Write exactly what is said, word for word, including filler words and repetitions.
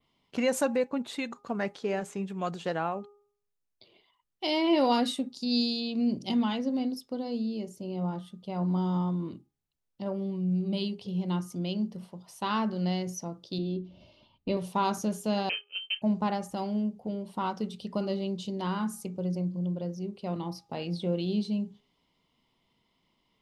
Queria saber contigo como é que é assim de modo geral. É, eu acho que é mais ou menos por aí, assim, eu acho que é uma é um meio que renascimento forçado, né? Só que eu faço essa comparação com o fato de que quando a gente nasce, por exemplo, no Brasil, que é o nosso país de origem,